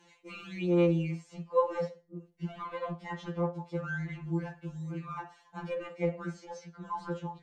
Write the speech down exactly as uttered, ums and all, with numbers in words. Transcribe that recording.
E siccome a me non piace troppo chiamare muratori, ma anche perché qualsiasi cosa c'è un